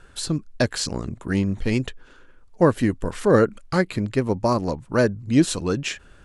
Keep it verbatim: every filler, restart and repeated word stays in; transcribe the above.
some excellent green paint, or if you prefer it, I can give a bottle of red mucilage.